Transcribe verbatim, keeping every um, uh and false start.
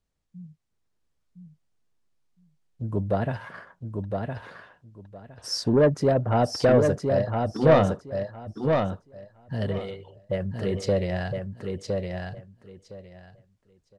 गुब्बारा, गुब्बारा, गुब्बारा। सूरज या भाप क्या हो सकता है? भाप क्या हो सकता है? धुआं। अरे टेम्परेचर यार, टेम्परेचर यार, टेम्परेचर यार।